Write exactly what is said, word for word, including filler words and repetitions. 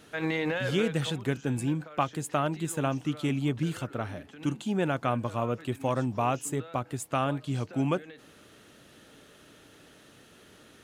ये दहशतगर्द तंजीम पाकिस्तान की सलामती के लिए भी खतरा है। तुर्की में नाकाम बगावत के फौरन बाद से पाकिस्तान की हुकूमत